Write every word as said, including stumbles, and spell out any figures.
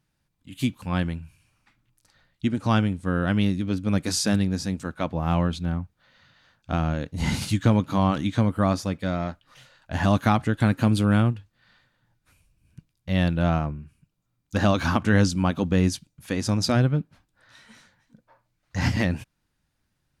you keep climbing. You've been climbing for, I mean, it's been like ascending this thing for a couple of hours now. Uh, you come across, you come across like a, a helicopter kind of comes around, and um, the helicopter has Michael Bay's face on the side of it. And